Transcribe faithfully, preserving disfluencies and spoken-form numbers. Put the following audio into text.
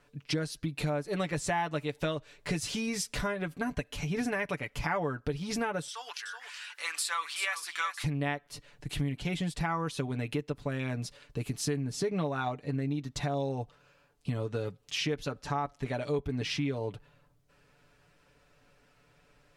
just because, and like a sad, like it felt, because he's kind of not the, he doesn't act like a coward, but he's not a soldier. And so he has to go connect the communications tower. So when they get the plans, they can send the signal out, and they need to tell, you know, the ships up top, they got to open the shield.